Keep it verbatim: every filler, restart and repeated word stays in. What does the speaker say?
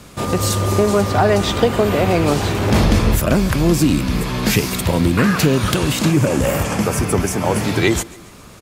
Jetzt nehmen wir uns alle einen Strick und erhängen uns. Frank Rosin schickt Prominente durch die Hölle. Das sieht so ein bisschen aus wie Dresden.